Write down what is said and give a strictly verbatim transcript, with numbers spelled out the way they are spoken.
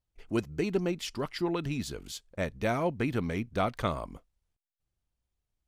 with Betamate structural adhesives at Dow Betamate dot com.